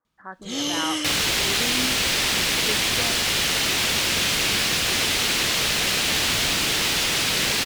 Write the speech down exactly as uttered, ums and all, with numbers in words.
talking about living consistent